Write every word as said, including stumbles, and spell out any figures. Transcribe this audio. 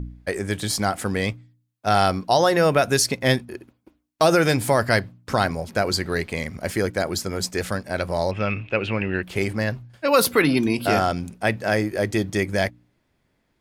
I, they're just not for me. Um, all I know about this game, and other than Far Cry Primal, that was a great game. I feel like that was the most different out of all of them. That was when we were a caveman. It was pretty unique, yeah. Um, I, I, I did dig that.